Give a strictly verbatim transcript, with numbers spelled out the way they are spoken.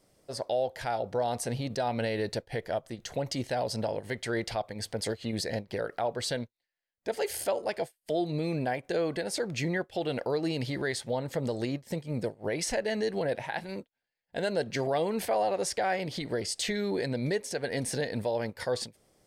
was all Kyle Bronson. He dominated to pick up the twenty thousand dollars victory, topping Spencer Hughes and Garrett Alberson. Definitely felt like a full moon night, though. Dennis Erb Junior pulled in early in heat race one from the lead, thinking the race had ended when it hadn't. And then the drone fell out of the sky in heat race two in the midst of an incident involving Carson